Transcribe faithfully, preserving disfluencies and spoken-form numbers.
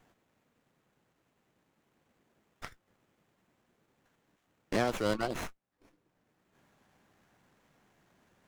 Yeah, it's really nice.